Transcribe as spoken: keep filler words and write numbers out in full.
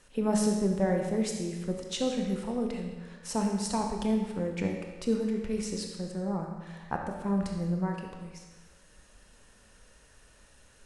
He must have been very thirsty, for the children who followed him saw him stop again for a drink two hundred paces further on, at the fountain in the marketplace.